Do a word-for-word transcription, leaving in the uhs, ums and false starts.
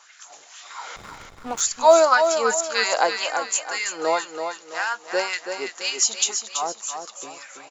Мужское латинское одиннадцатое ноль ноль пятое две тысячи двадцать первый.